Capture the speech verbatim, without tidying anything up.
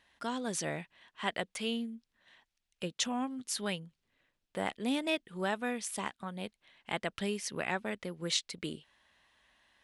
Gallagher had obtained a charmed swing that landed whoever sat on it at the place wherever they wished to be.